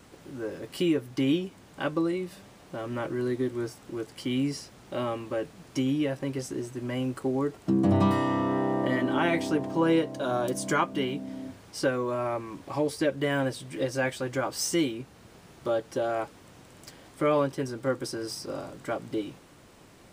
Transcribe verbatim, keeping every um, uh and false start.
the key of D, I believe. I'm not really good with, with keys, um, but D, I think, is, is the main chord. And I actually play it, uh, it's drop D, so um, a whole step down is, is actually drop C, but uh, for all intents and purposes, uh, drop D.